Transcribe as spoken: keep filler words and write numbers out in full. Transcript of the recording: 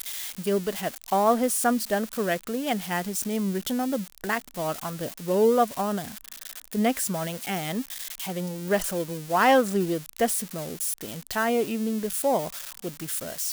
Gilbert had all his sums done correctly and had his name written on the blackboard on the roll of honor. The next morning Anne, having wrestled wildly with decimals the entire evening before, would be first.